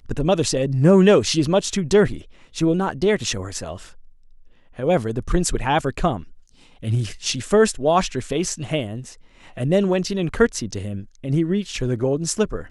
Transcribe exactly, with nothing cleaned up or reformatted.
But the mother said, "No, no, she is much too dirty. She will not dare to show herself." However, the prince would have her come, and he, she first washed her face and hands, and then went in and curtsied to him, and he reached her the golden slipper.